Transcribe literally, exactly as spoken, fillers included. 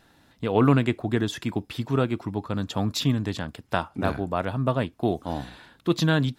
이 언론에게 고개를 숙이고 비굴하게 굴복하는 정치인은 되지 않겠다라고 네. 말을 한 바가 있고 어. 또 지난